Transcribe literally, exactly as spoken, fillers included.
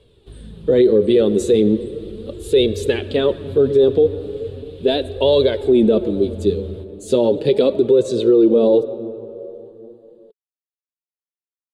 right? Or be on the same same snap count, for example. That all got cleaned up in week two. Saw him pick up the blitzes really well.